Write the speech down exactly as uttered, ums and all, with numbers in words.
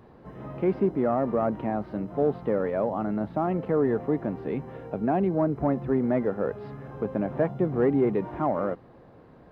K C P R broadcasts in full stereo on an assigned carrier frequency of ninety-one point three megahertz with an effective radiated power of